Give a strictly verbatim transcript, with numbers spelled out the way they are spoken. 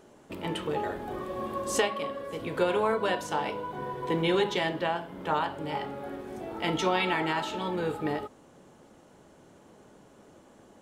and Twitter. Second, that you go to our website, the new agenda dot net, and join our national movement